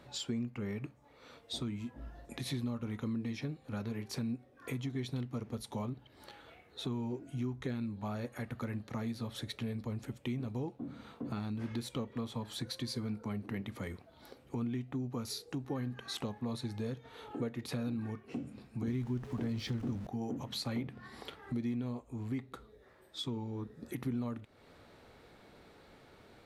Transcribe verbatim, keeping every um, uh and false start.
swing trade. So this is not a recommendation, rather it's an educational purpose call. So you can buy at a current price of sixty-nine point one five above, and with this stop loss of sixty-seven point two five. Only two bus two point stop loss is there, but it has a very good potential to go upside within a week. So it will not